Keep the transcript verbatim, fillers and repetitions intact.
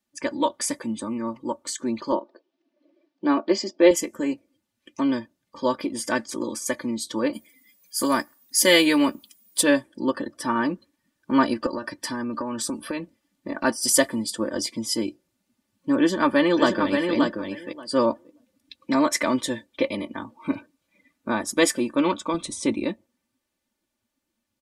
is get lock seconds on your lock screen clock. Now this is basically on the clock, it just adds a little seconds to it. So like, say you want to look at the time, and like you've got like a timer going or something, it adds the seconds to it, as you can see. No, it doesn't have any lag or anything. Lag or anything. So now let's get on to getting it now. Right, so basically you're going to want to go on to Cydia.